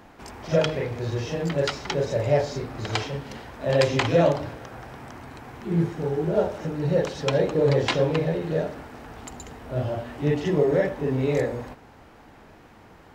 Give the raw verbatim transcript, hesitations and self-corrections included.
jumping position. That's, that's a half-seat position. And as you jump, you fold up from the hips, right? Go ahead, show me how you jump. Uh-huh. You're too erect in the air.